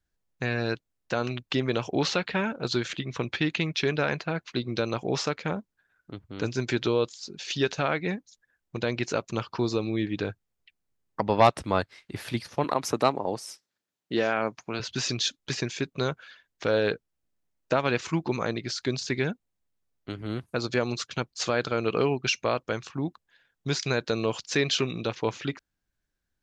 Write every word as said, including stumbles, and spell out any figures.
Äh, Dann gehen wir nach Osaka, also wir fliegen von Peking, chillen da einen Tag, fliegen dann nach Osaka. Mhm. Dann sind wir dort vier Tage und dann geht's ab nach Koh Samui wieder. Aber warte mal, ihr fliegt von Amsterdam aus. Ja, Bruder, das ist bisschen, bisschen fit, ne? Weil da war der Flug um einiges günstiger. Mhm. Also wir haben uns knapp zweihundert, dreihundert Euro gespart beim Flug, müssen halt dann noch zehn Stunden davor fliegen.